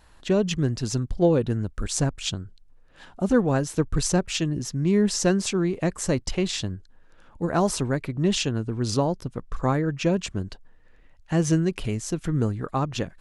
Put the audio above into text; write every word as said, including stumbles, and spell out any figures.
Judgment is employed in the perception. Otherwise, the perception is mere sensory excitation, or else a recognition of the result of a prior judgment, as in the case of familiar objects.